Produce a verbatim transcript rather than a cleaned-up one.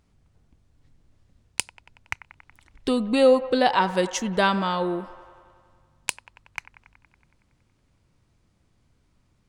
Togbɛwo kple avetu damawo.